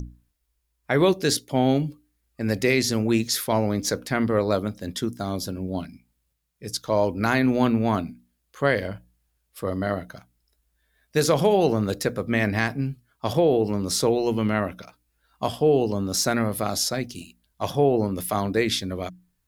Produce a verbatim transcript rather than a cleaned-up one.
I wrote this poem in the days and weeks following September eleventh in two thousand one. It's called nine one one, Prayer for America. There's a hole in the tip of Manhattan, a hole in the soul of America, a hole in the center of our psyche, a hole in the foundation of our